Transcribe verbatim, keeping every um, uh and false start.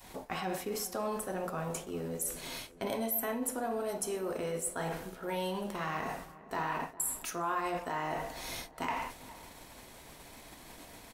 I have a few stones that I'm going to use, and in a sense what I want to do is like bring that that drive, that that